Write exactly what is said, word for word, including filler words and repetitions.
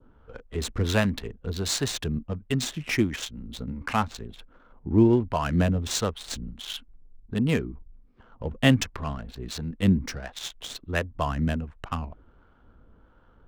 is presented as a system of institutions and classes ruled by men of substance. The new, of enterprises and interests led by men of power.